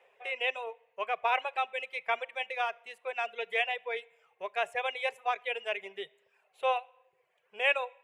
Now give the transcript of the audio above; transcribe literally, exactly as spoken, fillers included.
నేను ఒక ఫార్మా కంపెనీకి కమిట్మెంట్గా తీసుకొని అందులో జాయిన్ అయిపోయి ఒక సెవెన్ ఇయర్స్ వర్క్ చేయడం జరిగింది. సో నేను